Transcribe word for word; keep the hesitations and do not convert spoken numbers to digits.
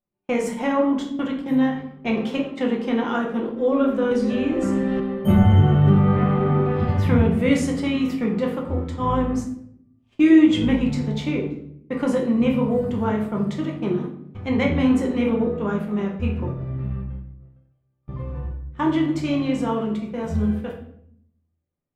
has held Turikina and kept Turikina open all of those years. Through adversity, through difficult times, huge mihi to the church, because it never walked away from Turikina, and that means it never walked away from our people. one hundred and ten years old in two thousand fifteen.